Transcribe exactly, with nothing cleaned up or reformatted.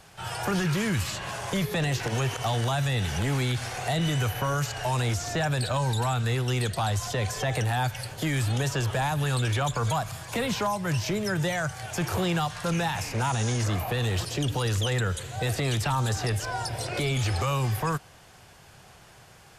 For the Deuce, he finished with eleven. U E ended the first on a seven oh run. They lead it by six. Second half, Hughes misses badly on the jumper, but Kenny Strawbridge Junior there to clean up the mess. Not an easy finish. Two plays later, Anthony Thomas hits Gage Bogue for